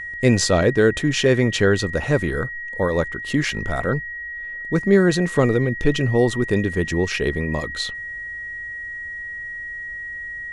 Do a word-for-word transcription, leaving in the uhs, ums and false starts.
Inside, there are two shaving chairs of the heavier, or electrocution pattern, with mirrors in front of them and pigeonholes with individual shaving mugs.